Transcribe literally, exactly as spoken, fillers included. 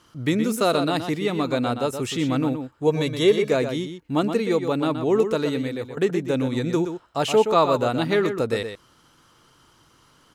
ಬಿಂದುಸಾರನ ಹಿರಿಯ ಮಗನಾದ ಸುಶೀಮನು ಒಮ್ಮೆ ಗೇಲಿಗಾಗಿ ಮಂತ್ರಿಯೊಬ್ಬನ ಬೋಳು ತಲೆಯ ಮೇಲೆ ಹೊಡೆದಿದ್ದನು ಎಂದು ಅಶೋಕಾವದಾನ ಹೇಳುತ್ತದೆ.